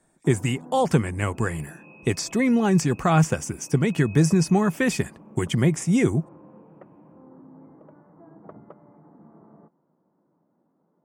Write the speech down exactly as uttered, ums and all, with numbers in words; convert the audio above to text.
is the ultimate no-brainer. It streamlines your processes to make your business more efficient, which makes you